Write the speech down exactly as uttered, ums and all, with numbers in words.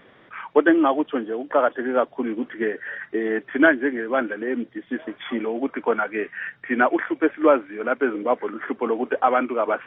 Kodwa engingakutsho nje uqhakatheke kakhulu ukuthi ke thina njengebandla le-M D C sitshilo ukuthi khona ke thina uhlupho esilwaziyo lapha eZimbabwe luhlupho lokuthi abantu kabas